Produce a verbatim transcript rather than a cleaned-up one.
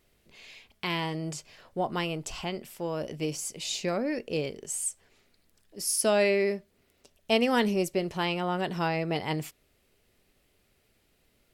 and what my intent for this show is. So anyone who's been playing along at home and, and